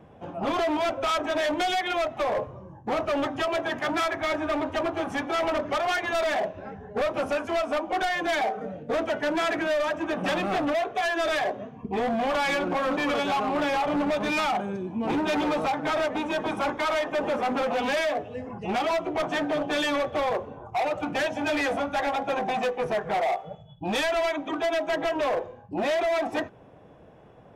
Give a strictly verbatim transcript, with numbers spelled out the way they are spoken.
ನೂರ ಮೂವತ್ತಾರು ಜನ ಎಂ ಎಲ್ ಎಗಳು ಇವತ್ತು ಇವತ್ತು ಮುಖ್ಯಮಂತ್ರಿ ಕರ್ನಾಟಕ ರಾಜ್ಯದ ಮುಖ್ಯಮಂತ್ರಿ ಸಿದ್ದರಾಮಯ್ಯ ಪರವಾಗಿದ್ದಾರೆ. ಇವತ್ತು ಸಚಿವ ಸಂಪುಟ ಇದೆ. ಇವತ್ತು ಕರ್ನಾಟಕದ ರಾಜ್ಯದ ಜನತೆ ನೋಡ್ತಾ ಇದ್ದಾರೆ. ನೀವು ಮೂಡ ಹೇಳ್ಕೊಂಡಿದ್ದೀರಲ್ಲ, ಮೂಡ ಯಾರು ನಂಬೋದಿಲ್ಲ. ಹಿಂದೆ ನಿಮ್ಮ ಸರ್ಕಾರ ಬಿಜೆಪಿ ಸರ್ಕಾರ ಇದ್ದಂತ ಸಂದರ್ಭದಲ್ಲಿ ನಲವತ್ತು ಪರ್ಸೆಂಟ್ ಅಂತೇಳಿ ಇವತ್ತು ಅವತ್ತು ದೇಶದಲ್ಲಿ ಹೆಸರು ತಗೊಂಡಂತದ್ದು ಬಿಜೆಪಿ ಸರ್ಕಾರ. ನೇರವಾಗಿ ದುಡ್ಡನ್ನು ತಗೊಂಡು ನೇರವಾಗಿ